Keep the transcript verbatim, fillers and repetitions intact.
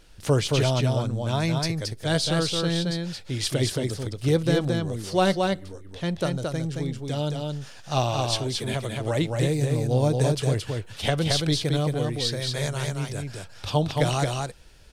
First John one nine, to confess our sins. He's faithful to forgive them. We reflect, we repent on the things we've done, uh, so we can have a great day in the Lord. That's where Kevin's speaking of, where he's saying, man, I need to pump God